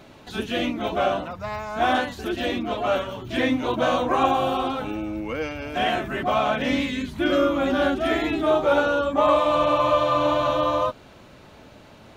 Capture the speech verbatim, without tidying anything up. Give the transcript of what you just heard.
That's the jingle bell, that's the jingle bell, jingle bell rock. Everybody's doing a jingle bell rock.